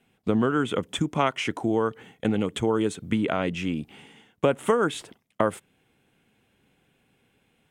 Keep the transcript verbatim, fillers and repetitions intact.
the murders of Tupac Shakur and the notorious B I G But first, our